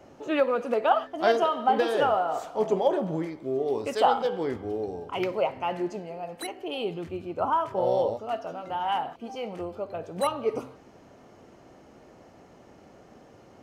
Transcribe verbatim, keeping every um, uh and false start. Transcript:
주려고 그러지 내가? 하지만 좀 만족스러워요. 어, 좀 어려 보이고 그쵸? 세련돼 보이고. 아 이거 약간 요즘 유행하는 프레피 룩이기도 하고 어. 그거 같잖아. 나 비지엠으로 그것까지 좀 무한궤도